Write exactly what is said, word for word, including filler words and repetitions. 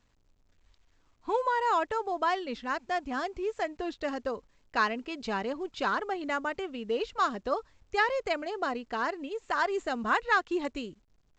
હું મારા ઓટોમોબાઈલ નિષ્ણાતના ધ્યાનથી સંતુષ્ટ હતો કારણ કે જ્યારે હું ચાર મહિના માટે વિદેશમાં હતો ત્યારે તેમણે મારી કારની સારી સંભાળ રાખી હતી.